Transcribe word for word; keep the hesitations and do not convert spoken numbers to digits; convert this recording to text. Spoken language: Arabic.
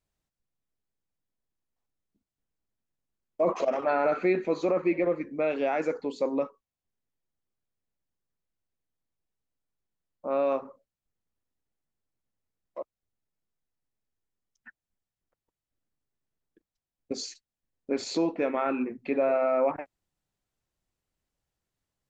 فكر، انا انا في الفزوره في اجابه في دماغي عايزك توصل لها. اه. الص- الصوت يا معلم كده. واحد.